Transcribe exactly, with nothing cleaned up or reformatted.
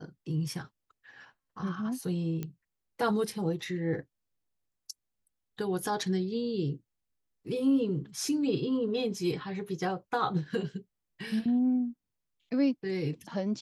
影响啊，嗯哼。所以到目前为止，对我造成的阴影、阴影心理阴影面积还是比较大的。嗯，因为对，很